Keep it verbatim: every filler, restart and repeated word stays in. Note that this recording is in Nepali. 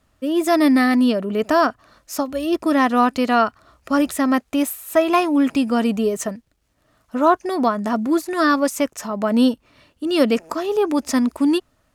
धेरैजना नानीहरूले त सबै कुरा रटेर परीक्षामा त्यसैलाई उल्टी गरिदिएछन्। रट्नुभन्दा बुझ्नु आवश्यक छ भनी यिनीहरूले कहिले बुझ्छन् कुन्नी?